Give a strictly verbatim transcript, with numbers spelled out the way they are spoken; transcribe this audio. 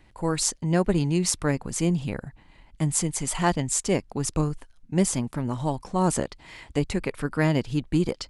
Course, nobody knew Sprague was in here, and since his hat and stick was both missing from the hall closet, they took it for granted he'd beat it.